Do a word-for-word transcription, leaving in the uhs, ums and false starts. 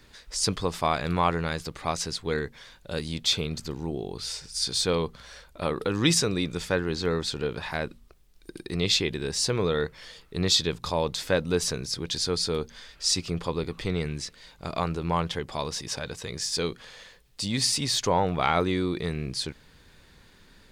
simplify and modernize the process where uh, you change the rules. So, so uh, recently, the Federal Reserve sort of had initiated a similar initiative called Fed Listens, which is also seeking public opinions uh, on the monetary policy side of things. So do you see strong value in sort of